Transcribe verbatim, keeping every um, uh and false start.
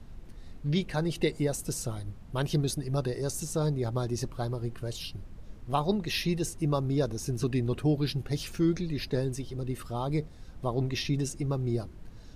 Wie kann ich der Erste sein? Manche müssen immer der Erste sein, die haben halt diese Primary Question. Warum geschieht es immer mehr? Das sind so die notorischen Pechvögel, die stellen sich immer die Frage, warum geschieht es immer mehr?